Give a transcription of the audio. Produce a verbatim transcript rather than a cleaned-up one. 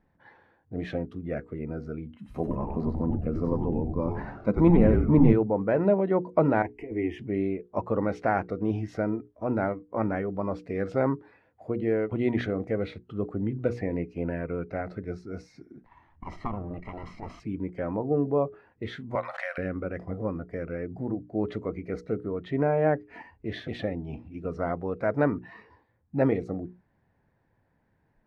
nem is nagyon tudják, hogy én ezzel így foglalkozok mondjuk ezzel a dologgal. Tehát minél, minél jobban benne vagyok, annál kevésbé akarom ezt átadni, hiszen annál, annál jobban azt érzem, hogy, hogy én is olyan keveset tudok, hogy mit beszélnék én erről, tehát hogy ez, ez azt szarulni kell, azt szívni kell magunkba, és vannak erre emberek, meg vannak erre guruk, kócsok, akik ezt tök jól csinálják, és, és ennyi igazából. Tehát nem, nem érzem úgy